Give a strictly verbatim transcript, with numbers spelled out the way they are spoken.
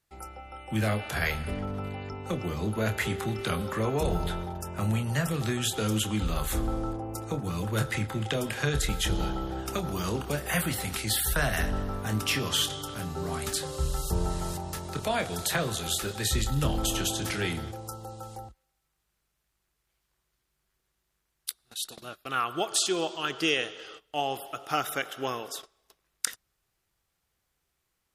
Without pain. A world where people don't grow old and we never lose those we love. A world where people don't hurt each other. A world where everything is fair and just and right. The Bible tells us that this is not just a dream. Let's stop there for now. What's your idea of a perfect world?